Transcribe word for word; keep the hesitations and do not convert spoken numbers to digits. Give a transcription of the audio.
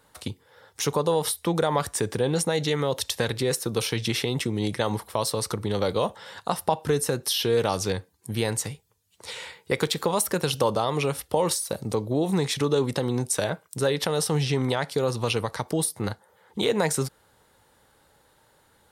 Przykładowo w stu gramach cytryn znajdziemy od czterdziestu do sześćdziesięciu miligramów kwasu askorbinowego, a w papryce trzy razy więcej. Jako ciekawostkę też dodam, że w Polsce do głównych źródeł witaminy C zaliczane są ziemniaki oraz warzywa kapustne. Nie jednak ze